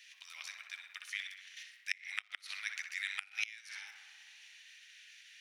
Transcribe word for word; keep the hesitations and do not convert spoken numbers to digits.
Entonces vas a invertir en un perfil de una persona que tiene más riesgo